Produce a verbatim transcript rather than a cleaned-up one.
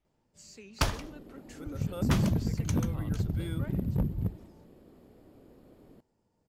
See similar protrusions in specific parts of their brains.